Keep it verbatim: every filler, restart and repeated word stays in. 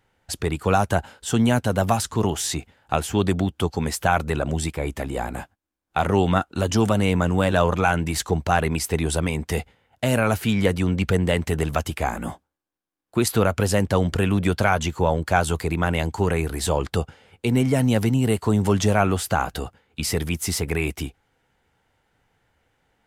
spericolata sognata da Vasco Rossi al suo debutto come star della musica italiana. A Roma la giovane Emanuela Orlandi scompare misteriosamente. Era la figlia di un dipendente del Vaticano. Questo rappresenta un preludio tragico a un caso che rimane ancora irrisolto e negli anni a venire coinvolgerà lo Stato, i servizi segreti,